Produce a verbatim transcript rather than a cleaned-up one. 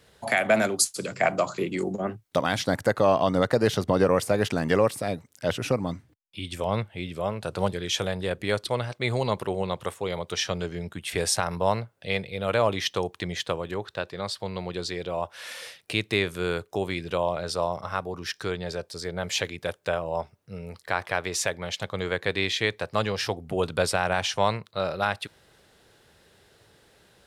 akár Benelux, vagy akár dé á cé régióban. Tamás, nektek a, a növekedés az Magyarország és Lengyelország elsősorban? Így van, így van, tehát a magyar és a lengyel piacon. Hát mi hónapról hónapra folyamatosan növünk ügyfélszámban. Én, én a realista optimista vagyok, tehát én azt mondom, hogy azért a két év Covidra ez a háborús környezet azért nem segítette a ká ká vé szegmensnek a növekedését, tehát nagyon sok bolt bezárás van, látjuk.